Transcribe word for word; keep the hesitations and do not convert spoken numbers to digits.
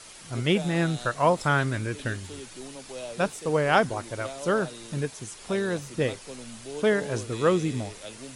A made man for all time and eternity. That's the way I block it out, sir, and it's as clear as day. Clear as the rosy morn.